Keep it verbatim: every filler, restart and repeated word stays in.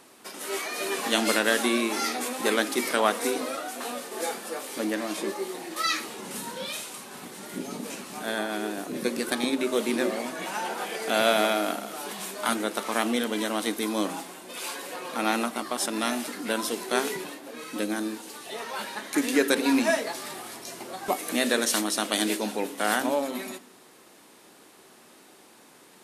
yang berada di Jalan Citrawati, Banjarmasin. Uh, kegiatan ini dikoordinir oleh uh, anggota Koramil Banjarmasin Timur. Anak-anak tampak senang dan suka dengan kegiatan ini. Ini adalah sampah-sampah yang dikumpulkan.